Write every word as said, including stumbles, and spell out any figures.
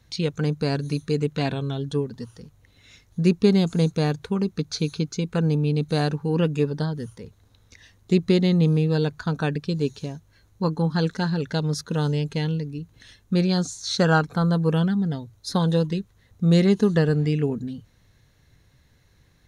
ਜੀ ਆਪਣੇ ਪੈਰ ਦੀਪੇ ਦੇ ਪੈਰਾਂ ਨਾਲ ਜੋੜ ਦਿੱਤੇ। ਦੀਪੇ ਨੇ ਆਪਣੇ ਪੈਰ ਥੋੜ੍ਹੇ ਪਿੱਛੇ ਖਿੱਚੇ ਪਰ ਨਿੰਮੀ ਨੇ ਪੈਰ ਹੋਰ ਅੱਗੇ ਵਧਾ ਦਿੱਤੇ। ਦੀਪੇ ਨੇ ਨਿੰਮੀ ਵੱਲ ਅੱਖਾਂ ਕੱਢ ਕੇ ਦੇਖਿਆ। ਉਹ ਅੱਗੋਂ ਹਲਕਾ ਹਲਕਾ ਮੁਸਕਰਾਉਂਦਿਆਂ ਕਹਿਣ ਲੱਗੀ, ਮੇਰੀਆਂ ਸ਼ਰਾਰਤਾਂ ਦਾ ਬੁਰਾ ਨਾ ਮਨਾਓ। ਸੌਂ ਜਾਓ ਦੀਪ, ਮੇਰੇ ਤੋਂ ਡਰਨ ਦੀ ਲੋੜ ਨਹੀਂ।